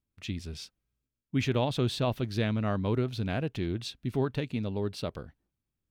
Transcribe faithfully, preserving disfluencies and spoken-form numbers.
Jesus. We should also self-examine our motives and attitudes before taking the Lord's Supper.